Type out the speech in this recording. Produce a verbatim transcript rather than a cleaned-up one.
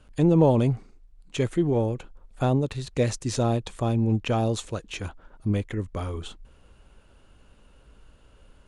In the morning, Geoffrey Ward found that his guest desired to find one Giles Fletcher, a maker of bows.